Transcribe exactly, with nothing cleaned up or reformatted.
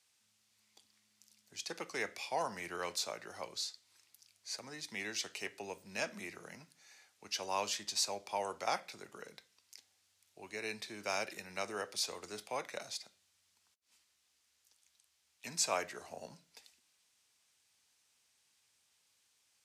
There's typically a power meter outside your house. Some of these meters are capable of net metering, which allows you to sell power back to the grid. We'll get into that in another episode of this podcast. Inside your home,